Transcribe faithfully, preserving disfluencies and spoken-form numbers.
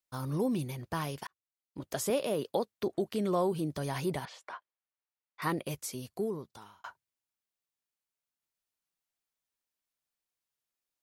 On luminen päivä, mutta se ei Ottu Ukin louhintoja hidasta. Hän etsii kultaa.